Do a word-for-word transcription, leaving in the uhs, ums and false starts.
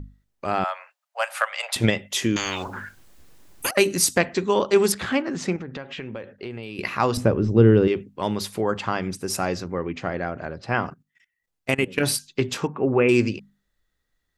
um, went from intimate to quite a spectacle. It was kind of the same production, but in a house that was literally almost four times the size of where we tried out out of town. And it just, it took away the